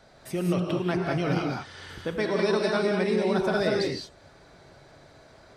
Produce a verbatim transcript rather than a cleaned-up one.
Nocturna española. Pepe Cordero, ¿qué tal? Bienvenido, buenas tardes.